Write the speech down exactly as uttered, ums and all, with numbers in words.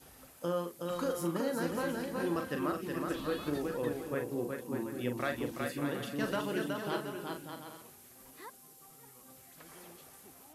Тук за мен най-важно е математиката, което я прави професионален, че тя дава резултат.